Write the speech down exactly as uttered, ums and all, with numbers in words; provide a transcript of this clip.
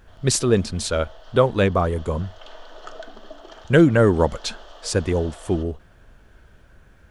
"Mister Linton, sir, don't lay by your gun." "No, no, Robert," said the old fool.